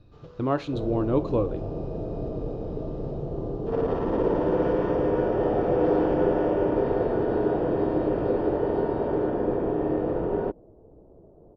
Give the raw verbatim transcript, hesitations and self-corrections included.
The Martians wore no clothing.